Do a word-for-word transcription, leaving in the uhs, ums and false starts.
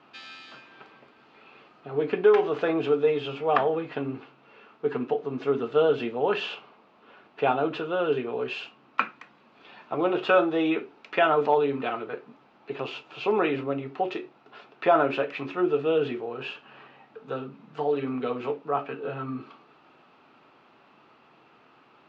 Now we can do other things with these as well. We can we can put them through the VersiVoice, piano to VersiVoice. I'm going to turn the piano volume down a bit, because for some reason when you put it the piano section through the VersiVoice, the volume goes up rapid. Um,